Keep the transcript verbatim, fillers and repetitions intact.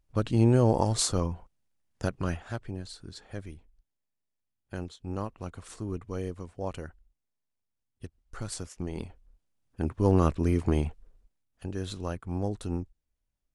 But ye know also that my happiness is heavy, and not like a fluid wave of water. It presseth me, and will not leave me, and is like molten